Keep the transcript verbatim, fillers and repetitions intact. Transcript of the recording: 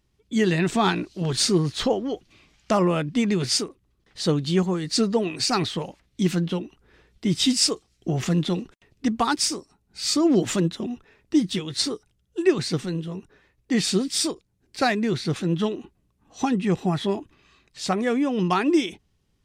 一连犯五次错误，到了第六次，手机会自动上锁一分钟，第七次五分钟，第八次十五分钟，第九次六十分钟，第十次再六十分钟。换句话说，想要用蛮力